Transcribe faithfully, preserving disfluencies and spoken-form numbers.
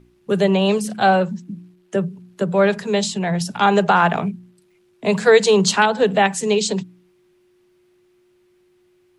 with the names of the, the Board of Commissioners on the bottom, encouraging childhood vaccination